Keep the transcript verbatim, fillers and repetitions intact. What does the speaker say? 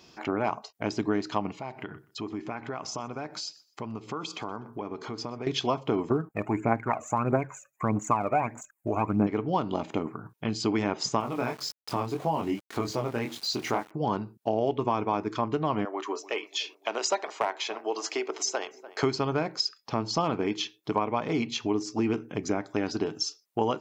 factor it out as the greatest common factor. So if we factor out sine of x from the first term, we'll have a cosine of h left over. If we factor out sine of x from sine of x, we'll have a negative one left over. And so we have sine of x times the quantity, cosine of h subtract one, all divided by the common denominator, which was h. And the second fraction, we'll just keep it the same. Cosine of x times sine of h divided by h, we'll just leave it exactly as it is. Well, let's